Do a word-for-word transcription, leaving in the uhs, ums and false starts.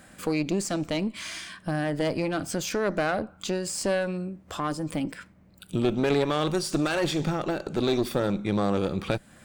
before you do something uh, that you're not so sure about, just um, pause and think. Ludmila Yamalova, the managing partner at the legal firm Yamalova and Pless.